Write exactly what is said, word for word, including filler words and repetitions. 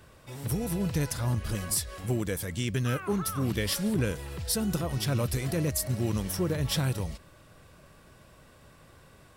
Wo wohnt der Traumprinz? Wo der Vergebene und wo der Schwule? Sandra und Charlotte in der letzten Wohnung vor der Entscheidung.